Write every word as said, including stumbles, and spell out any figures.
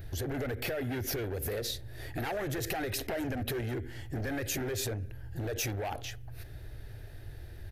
So we're going to carry you through with this. And I want to just kind of explain them to you and then let you listen and let you watch.